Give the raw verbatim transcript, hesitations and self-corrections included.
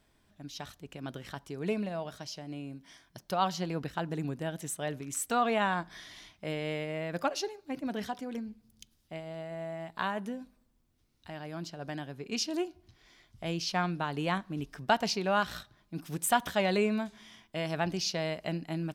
המשכתי כמדריכת טיולים לאורך השנים, התואר שלי הוא בכלל בלימודי ארץ ישראל והיסטוריה, וכל השנים הייתי מדריכת טיולים. עד ההיריון של הבן הרביעי שלי, אי שם בעלייה מנקבת השילוח, עם קבוצת חיילים, הבנתי שאין אין